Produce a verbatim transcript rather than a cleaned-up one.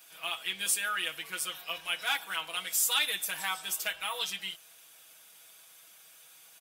uh, in this area because of, of my background, but I'm excited to have this technology be